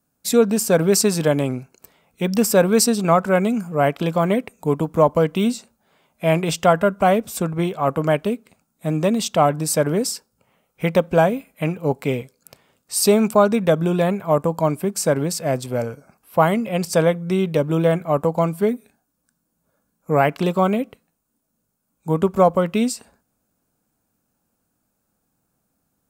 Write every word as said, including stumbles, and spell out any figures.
Make sure this service is running. If the service is not running, right click on it, go to properties, and startup type should be automatic, and then start the service. Hit apply and OK. Same for the W LAN auto config service as well. Find and select the W LAN auto config. Right click on it. Go to properties.